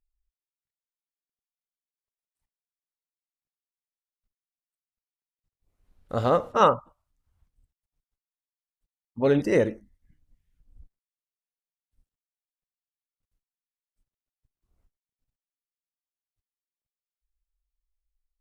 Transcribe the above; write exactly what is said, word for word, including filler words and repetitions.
Ah, ah, volentieri.